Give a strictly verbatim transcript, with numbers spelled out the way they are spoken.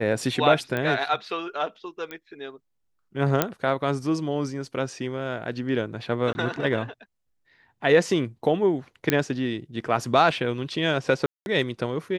É, assisti O ápice, cara, bastante. absolu- absolutamente cinema. Aham, ficava com as duas mãozinhas pra cima admirando, achava muito legal. Aí assim, como eu, criança de, de classe baixa, eu não tinha acesso ao videogame, então eu fui